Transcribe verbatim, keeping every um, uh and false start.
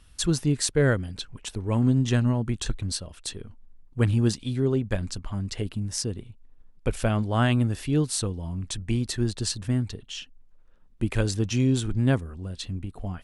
This was the experiment which the Roman general betook himself to, when he was eagerly bent upon taking the city, but found lying in the field so long to be to his disadvantage, because the Jews would never let him be quiet.